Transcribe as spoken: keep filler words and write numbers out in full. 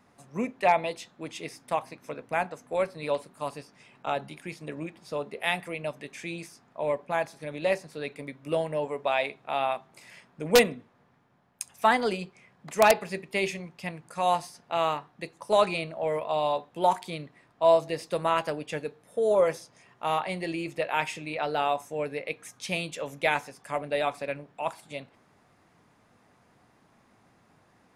root damage, which is toxic for the plant, of course, and it also causes a decrease in the root, so the anchoring of the trees or plants is going to be less, and so they can be blown over by uh, the wind. Finally, dry precipitation can cause uh, the clogging or uh, blocking of the stomata, which are the pores uh, in the leaf that actually allow for the exchange of gases, carbon dioxide and oxygen.